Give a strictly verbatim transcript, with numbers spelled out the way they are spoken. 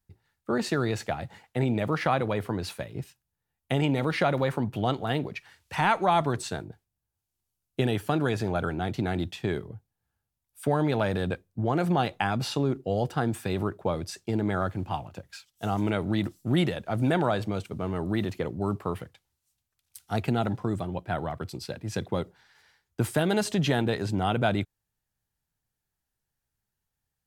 Very serious guy, and he never shied away from his faith, and he never shied away from blunt language. Pat Robertson, in a fundraising letter in nineteen ninety-two, formulated one of my absolute all-time favorite quotes in American politics. And I'm going to read, read it. I've memorized most of it, but I'm going to read it to get it word perfect. I cannot improve on what Pat Robertson said. He said, quote, "The feminist agenda is not about equality.